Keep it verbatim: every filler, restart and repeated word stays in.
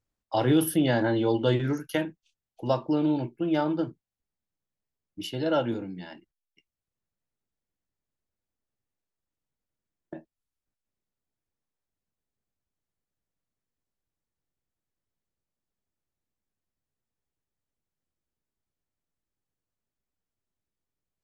Arıyorsun yani hani yolda yürürken kulaklığını unuttun, yandın. Bir şeyler arıyorum yani.